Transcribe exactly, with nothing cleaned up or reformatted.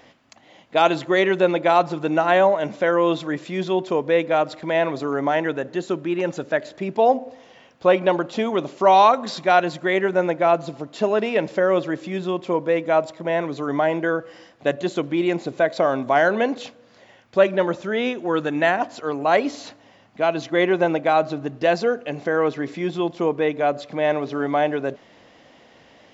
God is greater than the gods of the Nile, and Pharaoh's refusal to obey God's command was a reminder that disobedience affects people. Plague number two were the frogs. God is greater than the gods of fertility, and Pharaoh's refusal to obey God's command was a reminder that disobedience affects our environment. Plague number three were the gnats or lice. God is greater than the gods of the desert, and Pharaoh's refusal to obey God's command was a reminder that